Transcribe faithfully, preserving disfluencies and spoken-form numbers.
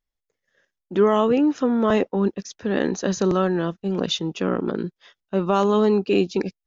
Drawing from my own experience as a learner of English and German, I value engaging